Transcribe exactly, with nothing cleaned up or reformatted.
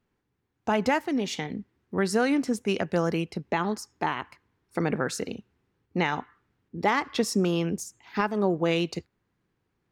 By definition, resilience is the ability to bounce back from adversity. Now, that just means having a way to